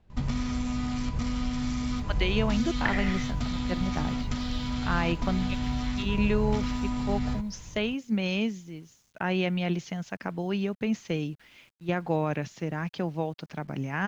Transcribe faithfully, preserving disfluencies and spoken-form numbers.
Mudei, eu ainda estava em licença maternidade. Aí quando meu filho ficou com seis meses, aí a minha licença acabou e eu pensei: "E agora, será que eu volto a trabalhar?